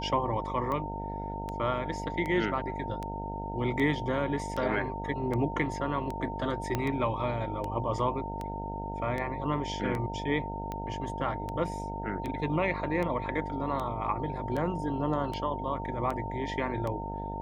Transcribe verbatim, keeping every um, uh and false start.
شهر واتخرج، فلسه في جيش بعد كده، والجيش ده لسه يعني ممكن ممكن سنة ممكن ثلاث سنين لو ه... لو هبقى ظابط. فيعني انا مش م. مش ايه مش مستعجل، بس م. اللي في دماغي حاليا او الحاجات اللي انا عاملها بلانز ان انا ان شاء الله كده بعد الجيش، يعني لو